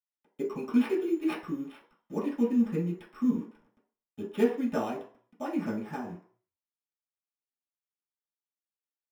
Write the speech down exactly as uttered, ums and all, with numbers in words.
It conclusively disproves what it was intended to prove, that Geoffrey died by his own hand.